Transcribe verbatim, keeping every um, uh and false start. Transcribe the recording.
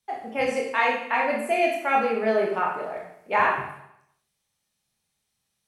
Because I, I would say it's probably really popular. Yeah?